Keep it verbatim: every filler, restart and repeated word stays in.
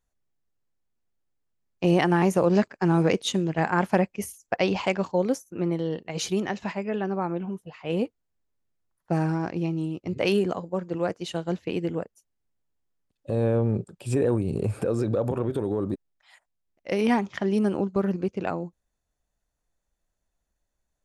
إيه، انا عايزه اقول لك انا ما بقتش مر- عارفه اركز في اي حاجه خالص من العشرين الف حاجه اللي انا بعملهم في الحياه. فيعني انت ايه الاخبار دلوقتي؟ شغال في ايه دلوقتي؟ أم، كتير قوي. انت قصدك بقى بره البيت ولا جوه البيت؟ إيه يعني خلينا نقول بره البيت الاول.